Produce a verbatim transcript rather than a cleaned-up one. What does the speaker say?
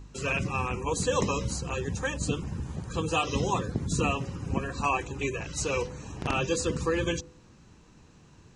That on most sailboats, uh, your transom comes out of the water. So I'm wondering how I can do that. So uh, just a creative